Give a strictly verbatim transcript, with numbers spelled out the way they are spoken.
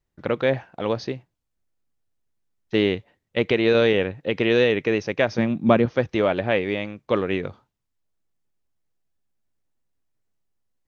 Creo que es algo así. Sí, he querido ir, he querido ir, que dice que hacen varios festivales ahí bien coloridos.